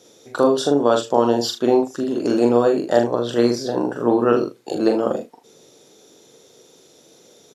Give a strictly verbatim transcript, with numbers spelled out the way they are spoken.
Nicholson was born in Springfield, Illinois and was raised in rural Illinois.